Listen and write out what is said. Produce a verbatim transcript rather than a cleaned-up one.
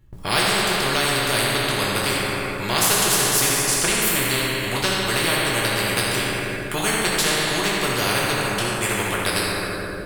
ஆயிரத்தி தொள்ளாயிரத்தி ஐம்பத்தி ஒன்பதில் மாசச்சூசெட்ஸில் ஸ்பிரிங்ஃபீல்டில் முதல் விளையாட்டு நடந்த இடத்தில் புகழ்பெற்ற கூடைப்பந்து அரங்கம் ஒன்று நிறுவப்பட்டது.